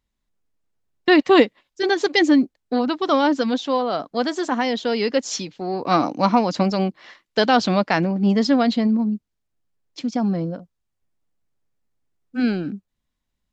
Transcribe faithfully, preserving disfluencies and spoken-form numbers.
对对，真的是变成我都不懂要怎么说了。我的至少还有说有一个起伏，嗯，然后我从中得到什么感悟，你的是完全莫名就这样没了。嗯。